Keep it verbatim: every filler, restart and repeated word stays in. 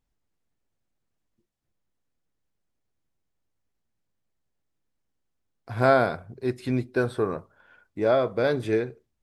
Ha, etkinlikten sonra. Ya bence